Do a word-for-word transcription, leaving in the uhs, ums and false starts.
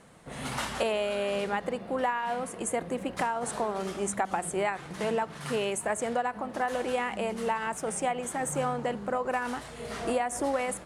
Eh, matriculados y certificados con discapacidad. Entonces, lo que está haciendo la Contraloría es la socialización del programa y a su vez